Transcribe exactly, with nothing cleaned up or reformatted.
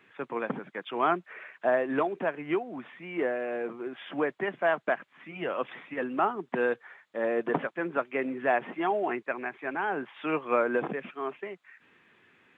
Ça pour la Saskatchewan. Euh, L'Ontario aussi euh, souhaitait faire partie euh, officiellement de, euh, de certaines organisations internationales sur euh, le fait français.